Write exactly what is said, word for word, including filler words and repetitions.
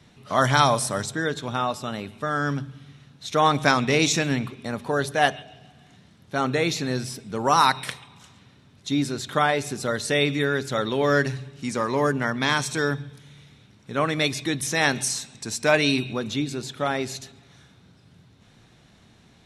our house, our spiritual house, on a firm, strong foundation. And, and of course, that foundation is the rock. Jesus Christ is our Savior. It's our Lord. He's our Lord and our Master. It only makes good sense to study what Jesus Christ